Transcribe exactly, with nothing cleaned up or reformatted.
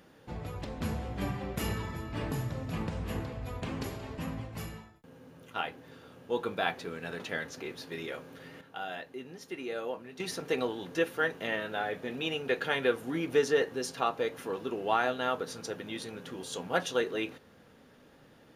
Hi, welcome back to another Terranscapes video. Uh, in this video, I'm going to do something a little different, and I've been meaning to kind of revisit this topic for a little while now, but since I've been using the tool so much lately,